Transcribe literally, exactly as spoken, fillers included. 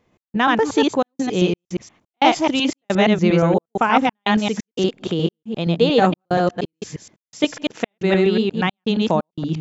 Number sequence is S three seven zero five nine six eight K and the date of birth is sixteenth February nineteen forty.